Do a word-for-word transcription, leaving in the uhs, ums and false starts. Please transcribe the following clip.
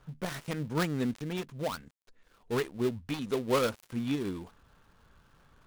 Back and bring them to me at once, or it will be the worse for you."